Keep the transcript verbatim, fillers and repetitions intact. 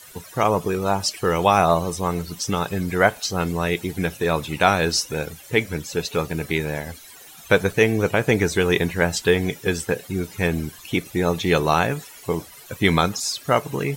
will probably last for a while, as long as it's not in direct sunlight. Even if the algae dies, the pigments are still going to be there. But the thing that I think is really interesting is that you can keep the algae alive for a few months, probably,